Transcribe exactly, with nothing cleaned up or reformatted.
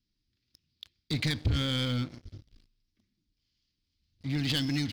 Ik heb, uh, jullie zijn benieuwd